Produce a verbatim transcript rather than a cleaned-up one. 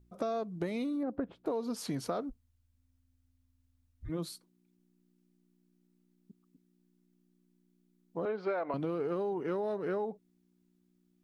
tá bem apetitoso assim, sabe? Meus- Pois é, mano. Eu, eu, eu, eu